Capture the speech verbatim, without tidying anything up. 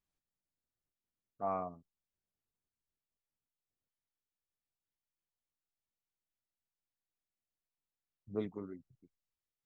हाँ। बिल्कुल बिल्कुल।